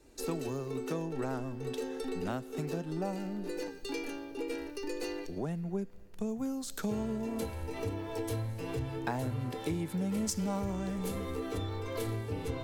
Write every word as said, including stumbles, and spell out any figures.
The world go round, nothing but love. When whippoorwills call and evening is nigh,